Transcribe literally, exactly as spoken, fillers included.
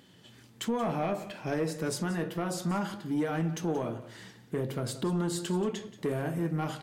Torhaft heißt, dass man etwas macht wie ein Tor. Wer etwas Dummes tut, der macht